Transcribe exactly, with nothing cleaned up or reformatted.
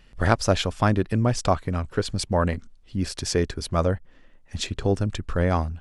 "Perhaps I shall find it in my stocking on Christmas morning," he used to say to his mother, and she told him to pray on.